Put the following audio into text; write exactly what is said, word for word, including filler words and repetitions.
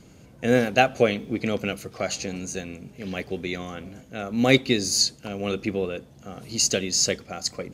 And then at that point, we can open up for questions, and you know, Mike will be on. Uh, Mike is uh, one of the people that uh, he studies psychopaths quite